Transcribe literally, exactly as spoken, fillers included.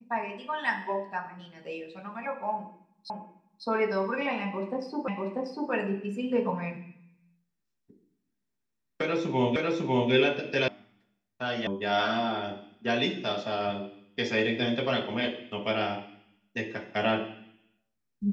espagueti con langosta, imagínate, yo eso no me lo como. Sobre todo porque la langosta es súper, langosta es súper difícil de comer. Pero supongo, pero supongo que la, te la ya, ya, ya lista, o sea, que sea directamente para comer, no para descascarar.